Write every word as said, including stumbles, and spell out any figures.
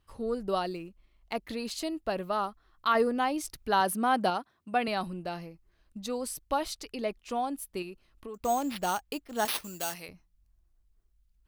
ਖੋਲ ਦੁਆਲੇ ਐਕ੍ਰੀਸ਼ਨ ਪ੍ਰਵਾਹ ਆਇਓਨਾਈਜ਼ਡ ਪਲਾਜ਼ਮਾ ਦਾ ਬਣਿਆ ਹੁੰਦਾ ਹੈ, ਜੋ ਸਪੱਸ਼ਟ ਇਲੈਕਟ੍ਰੌਨਜ਼ ਤੇ ਪ੍ਰੋਟੋਨਜ਼ ਦਾ ਇੱਕ ਰੱਥ ਹੁੰਦਾ ਹੈ।